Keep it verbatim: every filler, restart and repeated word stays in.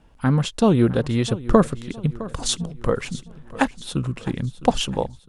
I must tell you that he is a perfectly impossible person. Absolutely impossible.